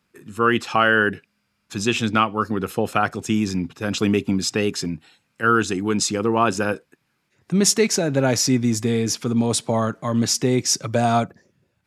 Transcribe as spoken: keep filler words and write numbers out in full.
very tired, physicians not working with their full faculties and potentially making mistakes and errors that you wouldn't see otherwise? That the mistakes that I see these days, for the most part, are mistakes about